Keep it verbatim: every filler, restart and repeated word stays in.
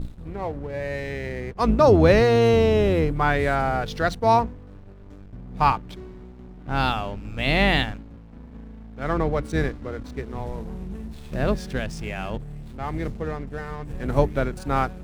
No way. Oh, no way. My uh, stress ball popped. Oh, man. I don't know what's in it, but it's getting all over. That'll stress you out. Now I'm going to put it on the ground and hope that it's not